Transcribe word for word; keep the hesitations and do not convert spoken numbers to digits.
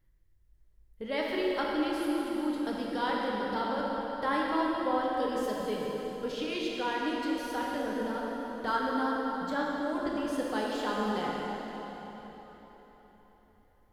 Referee अपने सूझ बूझ अधिकार दे मताबक टाइमआउट काल करी सकदे न, बशेश कारणें च सट्ट लग्गना, टालना जां कोर्ट दी सफाई शामल ऐ।